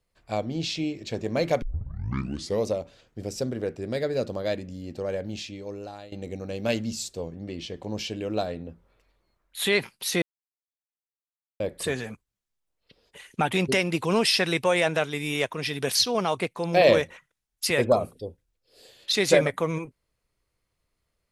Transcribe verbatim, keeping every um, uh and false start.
Amici, cioè ti è mai capitato, questa cosa mi fa sempre riflettere, ti è mai capitato magari di trovare amici online che non hai mai visto invece, conoscerli online? Sì, sì, Ecco. sì, sì. Ma tu intendi conoscerli poi e andarli di- a conoscere di persona o che comunque... Eh, Sì, ecco. esatto. Sì, sì, Cioè, mi è com-